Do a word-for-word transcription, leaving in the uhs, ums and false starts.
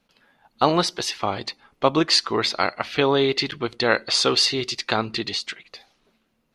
Unless specified, public schools are affiliated with their associated county district.